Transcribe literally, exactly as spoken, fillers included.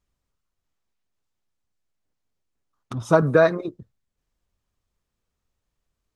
صدقني.